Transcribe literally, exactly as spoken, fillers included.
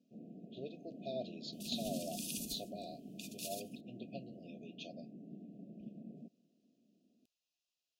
Political parties in Sarawak and Sabah evolved independently of each other.